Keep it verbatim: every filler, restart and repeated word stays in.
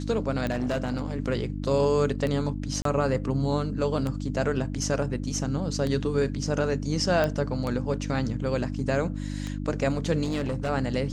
Esto lo bueno era el data, ¿no? El proyector, teníamos pizarra de plumón, luego nos quitaron las pizarras de tiza, ¿no? O sea, yo tuve pizarra de tiza hasta como los ocho años, luego las quitaron porque a muchos niños les daban alergia